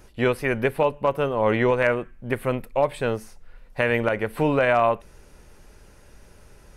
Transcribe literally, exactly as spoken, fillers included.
you'll see the default button, or you'll have different options having like a full layout.